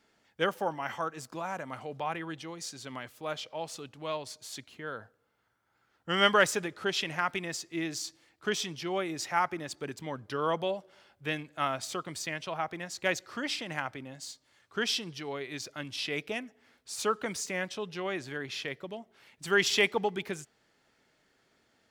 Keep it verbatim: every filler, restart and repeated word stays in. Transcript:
Therefore, my heart is glad and my whole body rejoices, and my flesh also dwells secure. Remember, I said that Christian happiness is, Christian joy is happiness, but it's more durable than uh, circumstantial happiness. Guys, Christian happiness, Christian joy is unshaken. Circumstantial joy is very shakeable. It's very shakeable because